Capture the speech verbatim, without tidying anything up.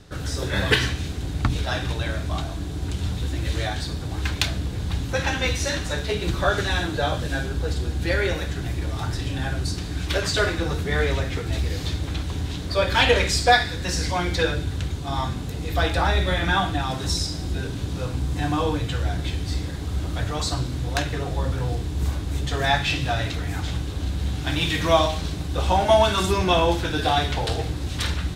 So the dipolariphile, the thing that reacts with the one we have. That kind of makes sense. I've taken carbon atoms out and I've replaced it with very electronegative oxygen atoms. That's starting to look very electronegative. So I kind of expect that this is going to, um, if I diagram out now this the, the M O interactions here, if I draw some molecular orbital interaction diagram, I need to draw the HOMO and the LUMO for the dipole.